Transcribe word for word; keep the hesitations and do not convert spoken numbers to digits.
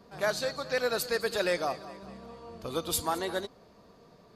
कैसे कोई तेरे रास्ते पे चलेगा? तो हज़रत उस्मान ने कहा